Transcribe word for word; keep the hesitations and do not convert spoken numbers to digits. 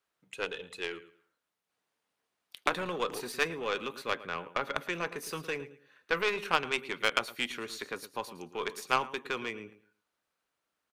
turn it into... I don't know what to say what it looks like now. I, I feel like it's something... They're really trying to make it as futuristic as possible, but it's now becoming